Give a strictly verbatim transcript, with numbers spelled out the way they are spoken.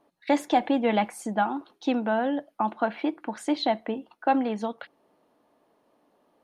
Rescapé de l'accident, Kimball en profite pour s'échapper, comme les autres prisonniers.